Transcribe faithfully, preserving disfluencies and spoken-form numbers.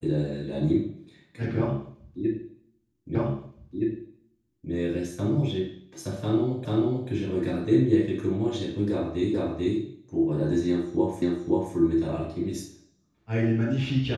la- l'anime que je D'accord. regarde. Mais, Non. mais récemment, j'ai, ça fait un an, un an que j'ai regardé, mais il y a quelques mois, j'ai regardé, regardé pour la deuxième fois, deuxième fois Full Metal Alchemist. Ah, il est magnifique.